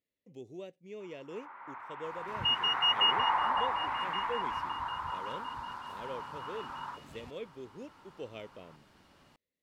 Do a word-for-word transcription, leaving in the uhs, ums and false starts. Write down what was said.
বহু আত্মীয় ইয়ালৈ উৎসৱৰ বাবে আহিব আৰু মই উৎসাহিত হৈছোঁ কাৰণ তাৰ অৰ্থ হ'ল যে মই বহুত উপহাৰ পাম।